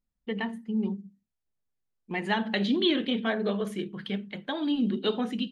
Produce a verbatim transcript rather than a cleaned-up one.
pedacinho. Mas a- admiro quem faz igual você, porque é, é tão lindo. Eu consegui